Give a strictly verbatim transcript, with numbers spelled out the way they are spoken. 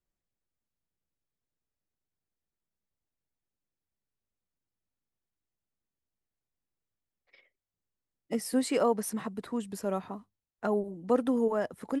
السوشي اه، بس ما حبيتهوش بصراحة. او برضو هو في كل